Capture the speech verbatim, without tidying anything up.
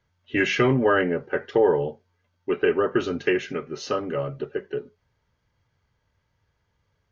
He is shown wearing a pectoral, with a representation of the sun god depicted.